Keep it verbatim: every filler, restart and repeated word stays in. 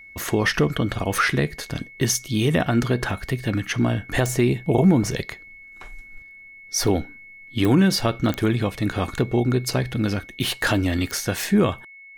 vorstürmt und draufschlägt, dann ist jede andere Taktik damit schon mal per se rum ums Eck. So, Younes hat natürlich auf den Charakterbogen gezeigt und gesagt, ich kann ja nichts dafür.